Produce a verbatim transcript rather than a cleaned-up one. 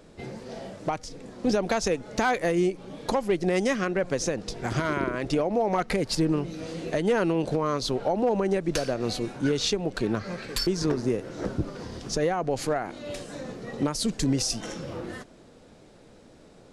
but Muzam ka say coverage na enye one hundred percent aha nti omo omo aka akire no enye anu nko anso omo omo nya bi dada no so ye hye mu kena measles there say ya abofra na so to mesi